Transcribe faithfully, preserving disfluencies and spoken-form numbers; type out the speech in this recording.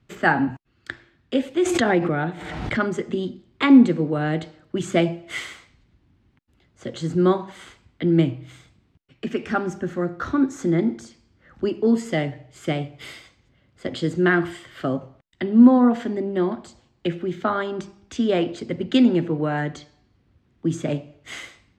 thumb. If this digraph comes at the end of a word, we say th, such as moth and myth. If it comes before a consonant, we also say th, such as mouthful. And more often than not, if we find th at the beginning of a word, we say th.